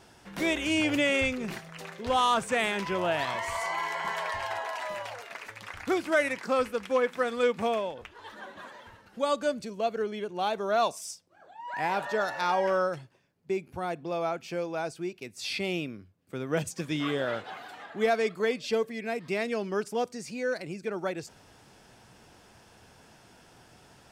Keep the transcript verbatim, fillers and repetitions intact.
Good evening, Los Angeles. Who's ready to close the boyfriend loophole? Welcome to Love It or Leave It Live or Else. After our big Pride blowout show last week, it's shame for the rest of the year. We have a great show for you tonight. Daniel Mertzluft is here, and he's going to write us